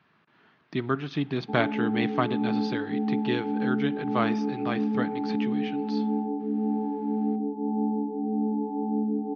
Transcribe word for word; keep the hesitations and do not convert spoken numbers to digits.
The emergency dispatcher may find it necessary to give urgent advice in life-threatening situations.